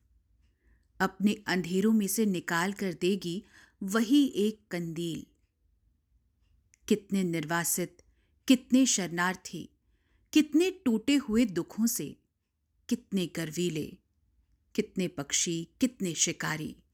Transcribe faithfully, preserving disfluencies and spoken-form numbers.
अपने अंधेरों में से निकाल कर देगी वही एक कंदील। कितने निर्वासित, कितने शरणार्थी, कितने टूटे हुए दुखों से, कितने गर्वीले, कितने पक्षी, कितने शिकारी,